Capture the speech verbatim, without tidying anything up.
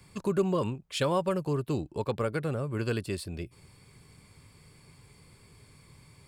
కుటుంబం క్షమాపణ కోరుతూ ఒక ప్రకటన విడుదల చేసింది.